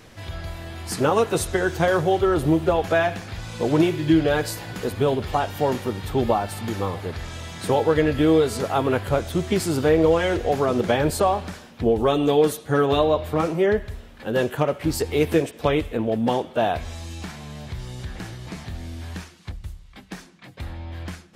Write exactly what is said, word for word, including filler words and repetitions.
So now that the spare tire holder is moved out back, what we need to do next is build a platform for the toolbox to be mounted. So what we're going to do is I'm going to cut two pieces of angle iron over on the bandsaw. We'll run those parallel up front here, and then cut a piece of eighth inch plate and we'll mount that.